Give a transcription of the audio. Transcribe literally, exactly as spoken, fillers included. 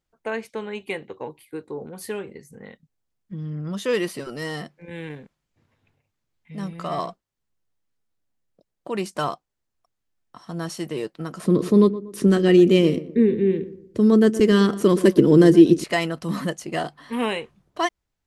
った人の意見とかを聞くと面白いですね。うん、面白いですよね。うん。なんか、ほっこりした話で言うと、なんかその、そのつながりで、うんうん、友達が、そのさっきの同じ一階の友達が、はい、パン